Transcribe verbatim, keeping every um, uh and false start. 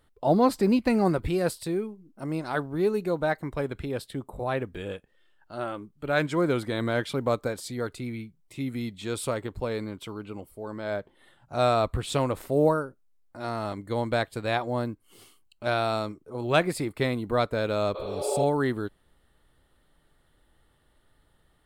almost anything on the P S two. I mean, I really go back and play the P S two quite a bit. Um, but I enjoy those games. I actually bought that C R T V just so I could play in its original format. Uh, Persona four, um, going back to that one. Um, Legacy of Kain, you brought that up. Uh, Soul Reaver.